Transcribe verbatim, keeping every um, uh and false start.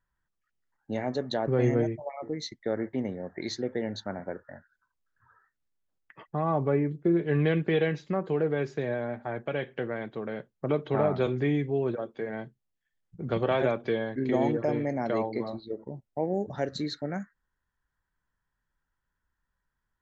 यहाँ जब जाते वही हैं ना वही। तो वहाँ कोई सिक्योरिटी नहीं होती, इसलिए पेरेंट्स मना करते हैं। हाँ भाई, इंडियन पेरेंट्स ना थोड़े वैसे हैं, हाइपर एक्टिव हैं थोड़े, मतलब थोड़ा हाँ, जल्दी वो हो जाते हैं, घबरा मतलब जाते हैं कि लॉन्ग टर्म अरे में ना क्या देख के होगा। चीजों को, और वो हर चीज को ना